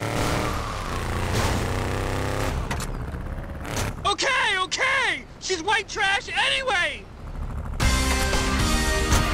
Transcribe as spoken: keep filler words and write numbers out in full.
Okay, okay! She's white trash anyway!